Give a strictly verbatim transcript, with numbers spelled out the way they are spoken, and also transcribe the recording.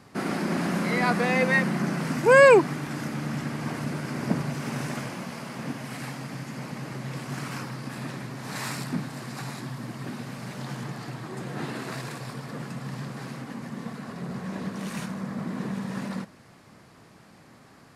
Yeah, baby. Woo!